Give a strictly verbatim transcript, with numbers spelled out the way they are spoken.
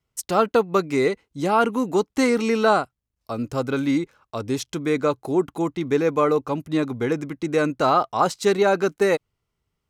Startup ಬಗ್ಗೆ ಯಾರ್ಗೂ ಗೊತ್ತೇ ಇರ್ಲಿಲ್ಲ, ಅಂಥಾದ್ರಲ್ಲಿ ಅದೆಷ್ಟ್ ಬೇಗ ಕೋಟ್ಕೋಟಿ ಬೆಲೆ ಬಾಳೋ ಕಂಪ್ನಿಯಾಗ್ ಬೆಳೆದ್ಬಿಟಿದೆ ಅಂತ ಆಶ್ಚರ್ಯ ಆಗತ್ತೆ.